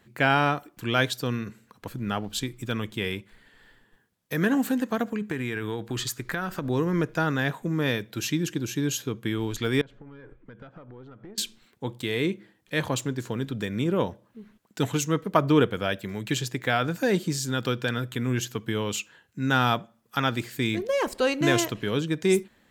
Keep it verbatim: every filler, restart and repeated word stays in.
Τουλάχιστον από αυτή την άποψη ήταν ok. Εμένα μου φαίνεται πάρα πολύ περίεργο που ουσιαστικά θα μπορούμε μετά να έχουμε τους ίδιους και τους ίδιους ηθοποιούς. Δηλαδή, ας πούμε, μετά θα μπορείς να πεις ok, έχω ας πούμε τη φωνή του Ντενίρο, τον χρησιμοποιώ παντού ρε παιδάκι μου, και ουσιαστικά δεν θα έχεις δυνατότητα ένα καινούριος ηθοποιός να αναδειχθεί ναι, αυτό είναι... νέος ηθοποιός, γιατί